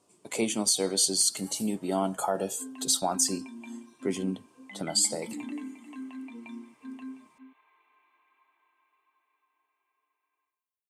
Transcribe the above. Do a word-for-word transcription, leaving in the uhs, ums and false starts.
Occasional services continue beyond Cardiff to Swansea, Bridgend to Maesteg.